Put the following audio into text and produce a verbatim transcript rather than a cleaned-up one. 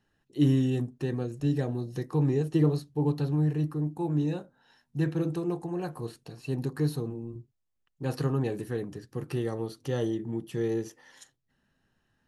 Y en temas, digamos, de comidas, digamos, Bogotá es muy rico en comida, de pronto no como la costa, siento que son gastronomías diferentes, porque digamos que hay mucho es